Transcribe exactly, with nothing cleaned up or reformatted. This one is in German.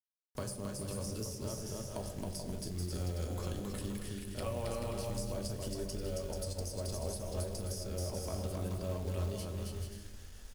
Weiß man nicht, was es ist, ne? Auch mit, mit dem äh, Ukraine-Krieg, äh, auch nicht, wie es weitergeht, äh, ob sich das weiter ausbreitet äh, auf andere Länder oder nicht.